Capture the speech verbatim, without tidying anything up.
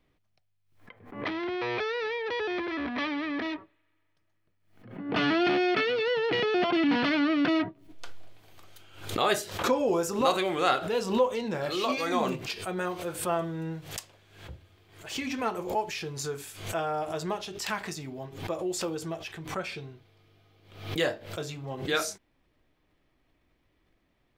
Nice. Cool. There's a lot. Nothing wrong with that. There's a lot in there. A lot going on. Huge amount of um, a huge amount of options of uh, as much attack as you want, but also as much compression. Yeah. As you want. Yeah.